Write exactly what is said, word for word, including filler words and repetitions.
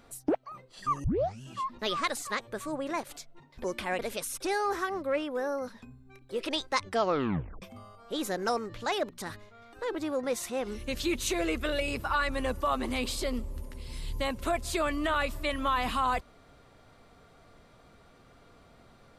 Now, you had a snack before we left. Bull Carrot, if you're still hungry, well, you can eat that guy. He's a non-playable. Nobody will miss him. If you truly believe I'm an abomination, then put your knife in my heart.